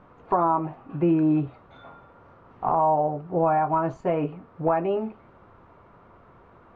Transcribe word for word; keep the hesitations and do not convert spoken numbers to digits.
from the, oh boy, I want to say wedding